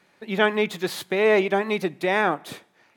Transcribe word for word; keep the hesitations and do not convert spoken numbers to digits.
You don't need to despair. You don't need to doubt.